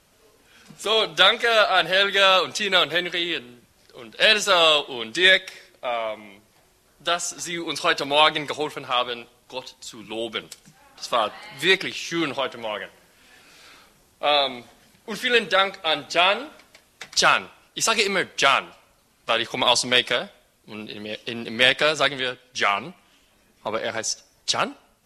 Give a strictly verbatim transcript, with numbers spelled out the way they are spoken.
So, danke an Helga und Tina und Henry und, und Elsa und Dirk, ähm, dass sie uns heute Morgen geholfen haben, Gott zu loben. Das war wirklich schön heute Morgen. Ähm, und vielen Dank an Jan. Jan. Ich sage immer Jan, weil ich komme aus Amerika. Und in Amerika sagen wir Jan. Aber er heißt Jan.